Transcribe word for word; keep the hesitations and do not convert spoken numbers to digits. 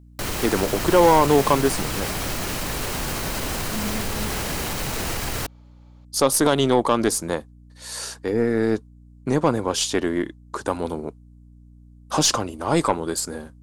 え、でもオクラは農館ですもんね。さすがに農館ですね。えー、ネバネバしてる果物も確かにないかもですね。